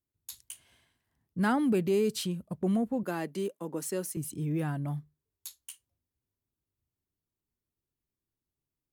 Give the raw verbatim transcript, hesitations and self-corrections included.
Na mgbede echi okpomọkụ ga-adị ogo Celsius iri anọ.